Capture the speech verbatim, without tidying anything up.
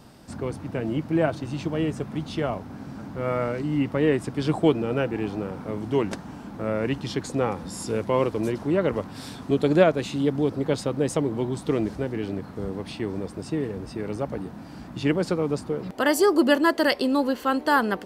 Воспитания, и пляж, если еще появится причал, и появится пешеходная набережная вдоль реки Шексна с поворотом на реку Ягрба, ну тогда это будет, мне кажется, одна из самых благоустроенных набережных вообще у нас на севере, на северо-западе. И Череповец этого достоин. Поразил губернатора и новый фонтан на